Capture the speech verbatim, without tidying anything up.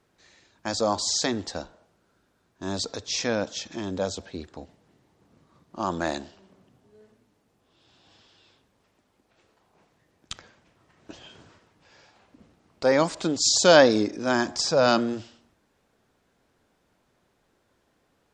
as our centre, as a church and as a people. Amen. They often say that um,